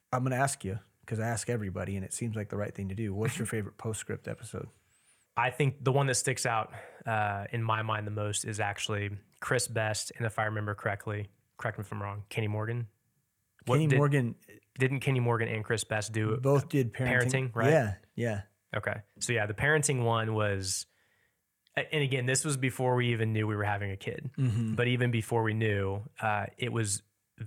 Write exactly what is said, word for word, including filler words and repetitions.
I'm going to ask you, because I ask everybody, and it seems like the right thing to do. What's your favorite Postscript episode? I think the one that sticks out uh, in my mind the most is actually Chris Best, and if I remember correctly, correct me if I'm wrong, Kenny Morgan. What Kenny did, Morgan. Didn't Kenny Morgan and Chris Best do both did parenting, parenting, right? Yeah, yeah. Okay. So yeah, the parenting one was, and again, this was before we even knew we were having a kid, mm-hmm. but even before we knew, uh, it was